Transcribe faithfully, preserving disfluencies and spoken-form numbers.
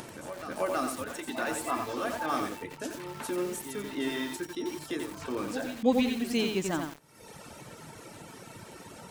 Oradan sonra Tekirdağ, İstanbul olarak devam etmekte. Tümümüz Türkiye'yi iki kez kullanacak. Mobil müzeyi gezen